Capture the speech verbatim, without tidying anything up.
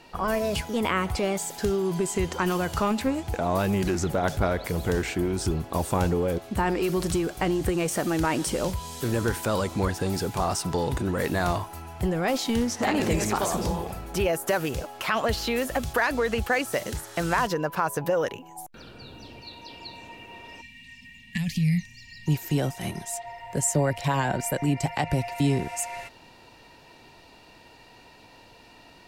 artist, be an actress. To visit another country. All I need is a backpack and a pair of shoes and I'll find a way. That I'm able to do anything I set my mind to. I've never felt like more things are possible than right now. In the right shoes, anything's possible. D S W, countless shoes at brag-worthy prices. Imagine the possibilities. Out here, we feel things. The sore calves that lead to epic views.